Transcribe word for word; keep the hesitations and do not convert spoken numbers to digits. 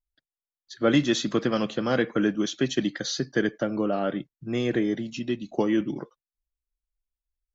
Se valigie si potevano chiamare quelle due specie di cassette rettangolari, nere e rigide di cuoio duro.